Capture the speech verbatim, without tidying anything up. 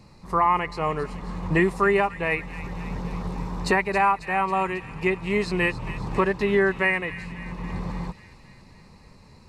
For onX owners, new free update. Check it out, download it, get using it, put it to your advantage.